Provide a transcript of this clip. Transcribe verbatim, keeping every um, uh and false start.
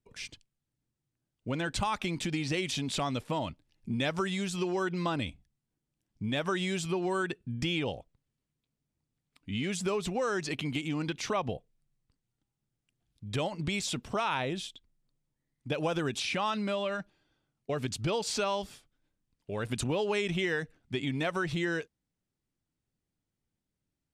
when they're talking to these agents on the phone. Never use the word money. Never use the word deal. Use those words, it can get you into trouble. Don't be surprised that whether it's Sean Miller or if it's Bill Self or if it's Will Wade here, that you never hear